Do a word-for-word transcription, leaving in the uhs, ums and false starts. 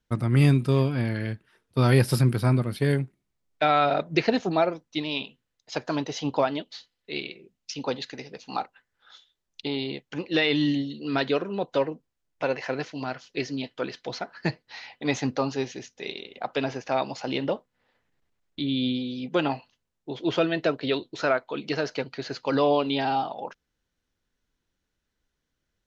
tratamiento, eh, todavía estás empezando recién. Ah, dejé de fumar, tiene exactamente cinco años, eh, cinco años que dejé de fumar. Eh, pr- la- el mayor motor para dejar de fumar es mi actual esposa. En ese entonces, este, apenas estábamos saliendo y bueno, us- usualmente aunque yo usara, col- ya sabes que aunque uses colonia o